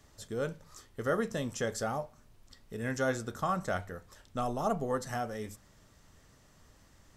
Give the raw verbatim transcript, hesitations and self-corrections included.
That's good. If everything checks out, it energizes the contactor. Now, a lot of boards have a